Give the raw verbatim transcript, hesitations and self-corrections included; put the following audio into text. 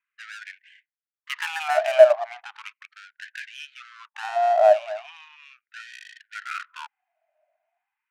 ¿Qué tal el, el alojamiento turístico? ¿Está carillo? ¿Está ahí, ahí? Eh, barato?